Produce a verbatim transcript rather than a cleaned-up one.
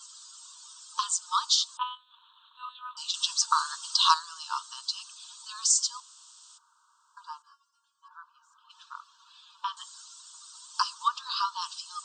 As much as relationships are entirely authentic, there is still a dynamic that can never be escaped from. And I wonder how that feels.